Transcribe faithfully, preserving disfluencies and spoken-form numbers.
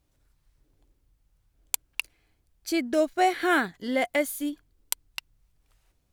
Tsidoƒe hã le esi.